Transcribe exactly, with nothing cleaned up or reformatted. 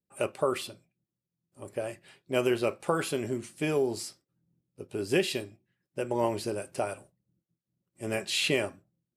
a person. Okay. Now there's a person who fills the position that belongs to that title, and that's Shem.